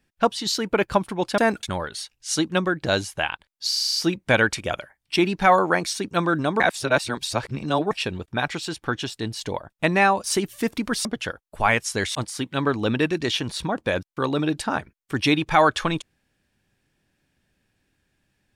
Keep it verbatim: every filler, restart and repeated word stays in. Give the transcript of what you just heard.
Helps you sleep at a comfortable temperature. Snores. Sleep Number does that. Sleep better together. J D Power ranks Sleep Number number one with mattresses purchased in-store. And now, save fifty percent temperature. Quiets their on Sleep Number limited edition smart beds for a limited time. For J D Power twenty